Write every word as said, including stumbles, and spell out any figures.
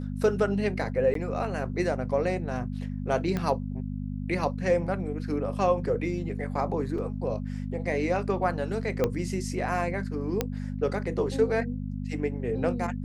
phân vân thêm cả cái đấy nữa là bây giờ là có lên là là đi học đi học thêm các thứ nữa không, kiểu đi những cái khóa bồi dưỡng của những cái cơ quan nhà nước hay kiểu vê xê xê i các thứ rồi các cái tổ chức ấy, Ừm. thì mình để nâng cao Ừm.